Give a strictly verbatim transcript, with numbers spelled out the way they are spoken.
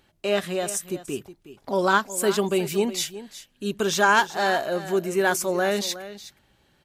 R S T P. Olá, sejam bem-vindos. E para já uh, vou dizer à Solange